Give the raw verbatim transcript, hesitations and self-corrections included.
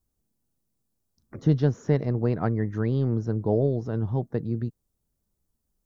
to just sit and wait on your dreams and goals and hope that you be